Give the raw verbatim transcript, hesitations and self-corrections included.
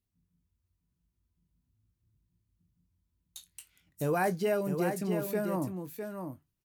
Ẹ̀wà jẹ́ oúnjẹ tí mo fẹ́ràn.